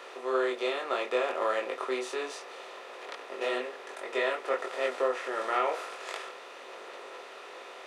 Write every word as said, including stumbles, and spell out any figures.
over again like that, or in the creases. And then again, put the paintbrush in your mouth.